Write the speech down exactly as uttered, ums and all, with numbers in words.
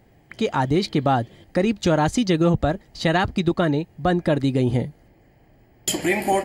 के आदेश के बाद करीब चौरासी जगहों पर शराब की दुकानें बंद कर दी गई हैं। Supreme court